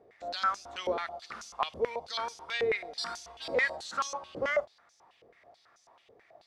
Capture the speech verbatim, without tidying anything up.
down to Acapulco Bay. It's so perfect.